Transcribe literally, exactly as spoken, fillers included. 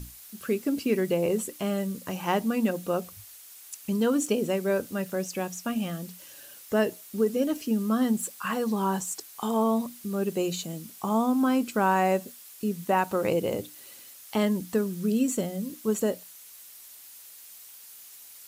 pre-computer days, and I had my notebook. In those days, I wrote my first drafts by hand, but within a few months, I lost all motivation. All my drive evaporated. And the reason was that